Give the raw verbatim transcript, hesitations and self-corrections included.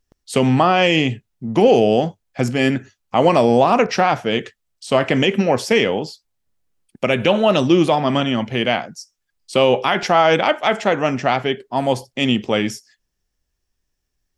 So my goal has been, I want a lot of traffic so I can make more sales, but I don't want to lose all my money on paid ads. So I tried, I've, I've tried run traffic almost any place.